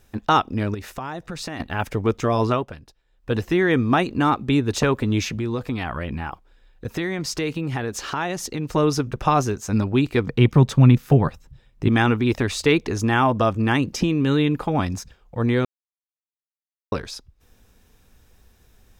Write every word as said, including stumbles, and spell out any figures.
and up nearly five percent after withdrawals opened. But Ethereum might not be the token you should be looking at right now. Ethereum staking had its highest inflows of deposits in the week of April twenty-fourth. The amount of Ether staked is now above nineteen million coins, or nearly dollars.